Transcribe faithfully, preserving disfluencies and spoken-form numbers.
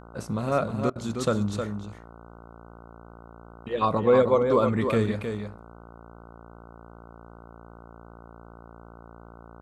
اسمها دوج تشالنجر. هي عربية برضو أمريكية.